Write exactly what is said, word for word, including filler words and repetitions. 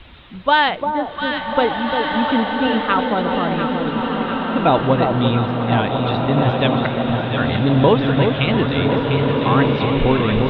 But just to, but you, you can see how far the party is. About what it means, uh, just in this Democratic primary. I mean, most of the candidates aren't supporting